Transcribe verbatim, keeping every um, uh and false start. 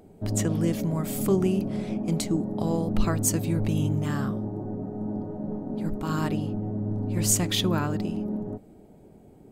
to live more fully into all parts of your being now. Your body, your sexuality,